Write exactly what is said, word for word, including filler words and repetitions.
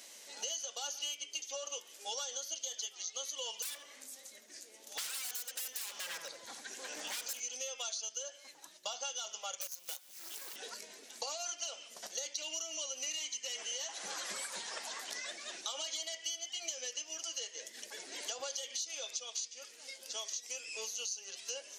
Neyse Basri'ye gittik sorduk. Olay nasıl gerçekleşti? Nasıl oldu? Vay anladım ben de anlamadım. Motor yürümeye başladı. Baka kaldım arkasından. Bağırdım. Le gavurun malı nereye giden diye. Ama gene dini dinlemedi vurdu dedi. Yapacak bir şey yok çok şükür. Çok şükür uzcu sıyırttı.